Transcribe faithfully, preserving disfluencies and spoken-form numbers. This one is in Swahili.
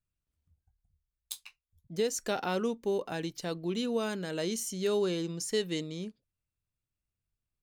Jessica Alupo alichaguliwa na Rais Yoweri Museveni